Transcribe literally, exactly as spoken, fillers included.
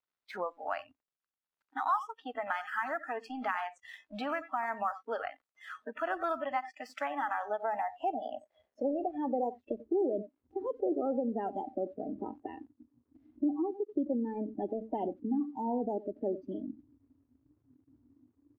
to avoid. Now also keep in mind, higher protein diets do require more fluid. We put a little bit of extra strain on our liver and our kidneys, so we need to have that extra fluid to help those organs out that filtering process. Now also keep in mind, like I said, it's not all about the protein.